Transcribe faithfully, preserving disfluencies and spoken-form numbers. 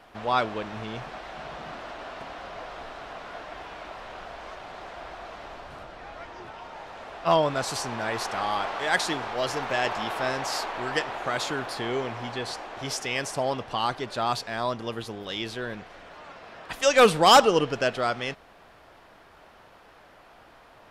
Why wouldn't he? Oh, and that's just a nice dot. It actually wasn't bad defense. We were getting pressure too, and he just he stands tall in the pocket. Josh Allen delivers a laser, and I feel like I was robbed a little bit that drive, man.